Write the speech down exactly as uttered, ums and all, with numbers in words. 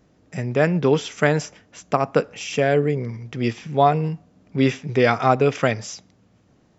And then those friends started sharing with one with their other friends.